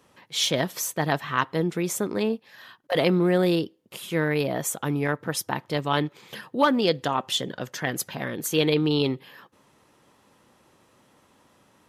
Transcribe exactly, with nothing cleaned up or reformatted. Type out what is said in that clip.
shifts that have happened recently, but I'm really curious on your perspective on, one, the adoption of transparency. And I mean,